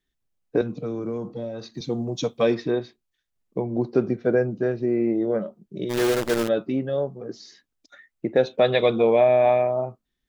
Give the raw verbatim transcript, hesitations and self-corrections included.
Centro de Europa, es que son muchos países con gustos diferentes y bueno, y yo creo que lo latino, pues quizá España cuando va